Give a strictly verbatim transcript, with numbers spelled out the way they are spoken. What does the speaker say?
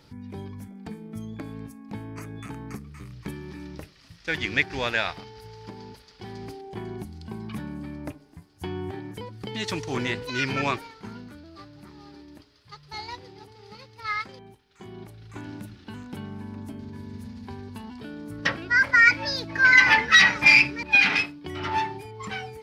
เจ้าหญิงไม่กลัวเลยอ่ะนี่ชมพูนี่นี่ม่วง